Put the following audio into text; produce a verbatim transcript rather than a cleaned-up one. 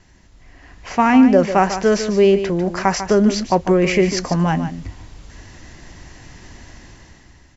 Find the fastest way to Customs Operations Command.